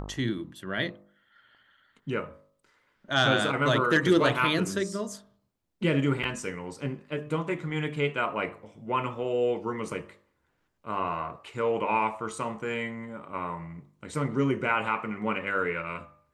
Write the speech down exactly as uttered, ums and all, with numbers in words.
tubes, right? Yeah. Uh, I remember like they're doing like happens, hand signals. Yeah, to do hand signals, and uh, don't they communicate that like one whole room was like uh, killed off or something? Um, like something really bad happened in one area.